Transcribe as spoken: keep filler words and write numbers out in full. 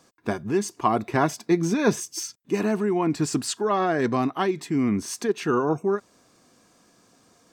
that this podcast exists. Get everyone to subscribe on iTunes, Stitcher, or wherever